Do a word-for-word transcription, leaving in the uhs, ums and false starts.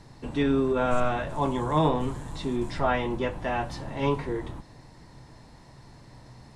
do uh, on your own to try and get that anchored.